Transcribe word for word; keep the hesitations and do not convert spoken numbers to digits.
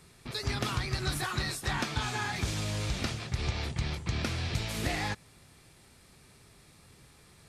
In your mind and the sound is that money. Yeah.